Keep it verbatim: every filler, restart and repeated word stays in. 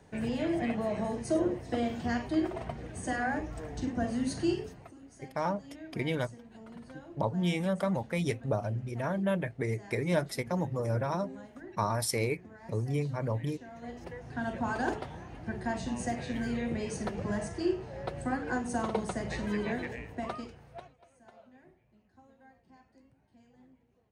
Liam and Will Holtzel, band captain, Sarah Tupazuski. Có kiểu như là bỗng nhiên á, có một cái dịch bệnh gì đó nó đặc biệt, kiểu như là sẽ có một người nào đó họ sẽ tự nhiên họ đột nhiên. Kanapada, percussion section leader Mason Koleski, front ensemble section leader Beckett.